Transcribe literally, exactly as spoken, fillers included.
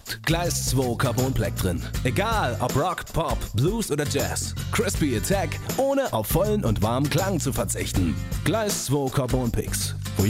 Gleis zwei Carbon Black drin. Egal ob Rock, Pop, Blues oder Jazz. Crispy Attack, ohne auf vollen und warmen Klang zu verzichten. Gleis zwei Carbon Picks.